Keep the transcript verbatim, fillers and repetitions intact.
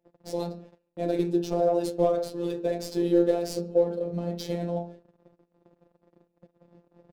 Excellent. And I get to try all these products really thanks to your guys' support of my channel.